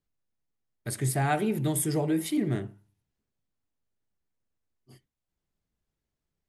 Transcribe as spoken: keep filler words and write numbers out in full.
Parce que ça arrive dans ce genre de film.